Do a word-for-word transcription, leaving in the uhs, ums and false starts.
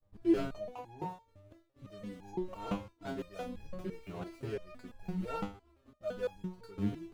Bien concours, de nouveau un, un les derniers, et on essaye avec le tailleur, la dernière petite commune.